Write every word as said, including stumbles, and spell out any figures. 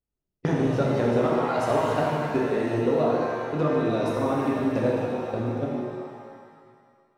يعني ز كان زمان صلاح خَد اللي هو اضرب الأسطوانة دي في اتنين، تلاتة فاهم أنت؟